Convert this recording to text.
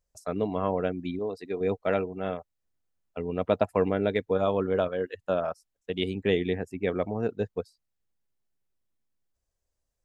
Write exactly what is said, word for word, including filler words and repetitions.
pasando más ahora en vivo, así que voy a buscar alguna, alguna plataforma en la que pueda volver a ver estas series increíbles, así que hablamos de- después.